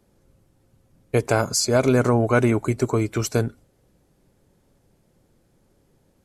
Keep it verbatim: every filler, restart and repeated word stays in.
Eta zehar lerro ugari ukituko dituzten.